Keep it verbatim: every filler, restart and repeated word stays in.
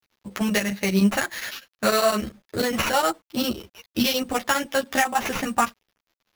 punct de referință, însă e importantă treaba să se împartă